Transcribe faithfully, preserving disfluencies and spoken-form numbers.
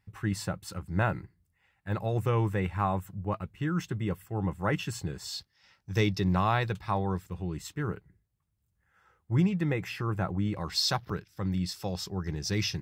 precepts of men. And although they have what appears to be a form of righteousness, they deny the power of the Holy Spirit. We need to make sure that we are separate from these false organizations.